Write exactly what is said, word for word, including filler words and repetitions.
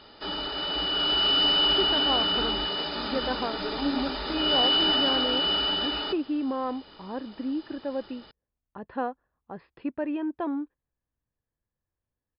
यतः मुक्ते आत्मज्ञाने वृष्टिः माम् आर्द्रीकृतवती, अथ अस्थिपर्यन्तम्